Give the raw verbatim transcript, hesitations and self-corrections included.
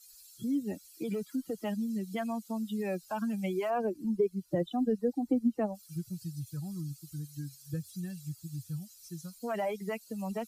et le tout se termine bien entendu euh, par le meilleur, une dégustation de deux comtés différents. Deux comtés différents, donc du coup peut-être de, d'affinage du coup différent, c'est ça ? Voilà, exactement,